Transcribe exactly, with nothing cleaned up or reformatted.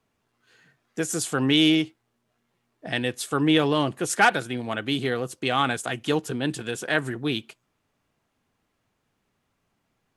This is for me, and it's for me alone, because Scott doesn't even want to be here. Let's be honest. I guilt him into this every week.